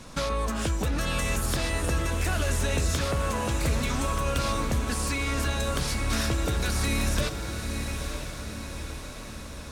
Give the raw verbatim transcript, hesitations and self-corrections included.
When the leaves change and the colors they show, can you roll on the seasons, the seasons?